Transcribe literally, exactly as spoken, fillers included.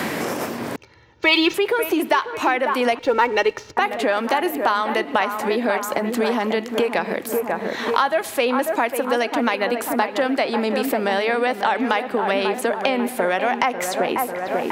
Radio frequency is that part of the electromagnetic spectrum that is bounded by three hertz and three hundred gigahertz. Other famous parts of the electromagnetic spectrum that you may be familiar with are microwaves or infrared or X-rays.